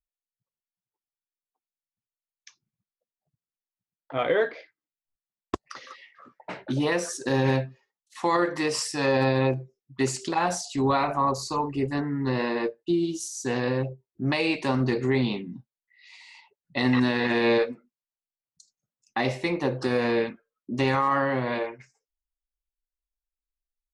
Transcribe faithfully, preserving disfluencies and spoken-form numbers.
Uh, Eric? Yes, uh, for this uh, this class, you have also given a piece uh, made on the green, and uh, I think that the they are uh,